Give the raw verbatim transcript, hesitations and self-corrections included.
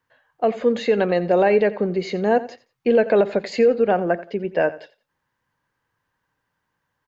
El funcionament de l'aire condicionat i la calefacció durant l'activitat.